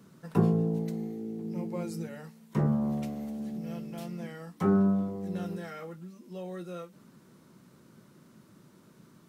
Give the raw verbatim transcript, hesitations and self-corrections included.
No buzz there. None, none there. And none there. I would lower the